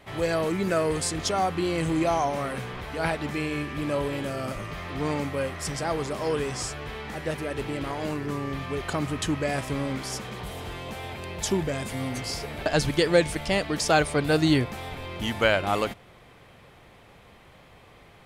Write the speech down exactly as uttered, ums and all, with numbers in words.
Well, you know, since y'all being who y'all are, y'all had to be, you know, in a room, but since I was the oldest, I definitely had to be in my own room, which comes with two bathrooms. Two bathrooms. As we get ready for camp, we're excited for another year. You bet. I look